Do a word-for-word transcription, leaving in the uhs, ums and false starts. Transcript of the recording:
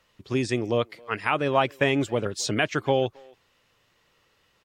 pleasing look on how they like things, whether it's symmetrical,